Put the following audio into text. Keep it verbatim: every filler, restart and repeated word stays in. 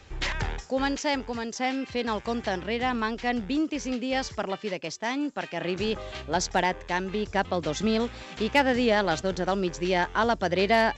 Comencem, comencem fent el compte enrere. Manquen vint-i-cinc dies per la fi d'aquest any perquè arribi l'esperat canvi cap al dos mil i cada dia a les dotze del migdia a la Pedrera